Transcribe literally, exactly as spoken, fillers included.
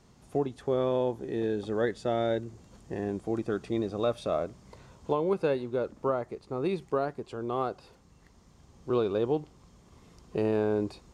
forty twelve is the right side and forty thirteen is the left side. Along with that, you've got brackets. Now these brackets are not really labeled, and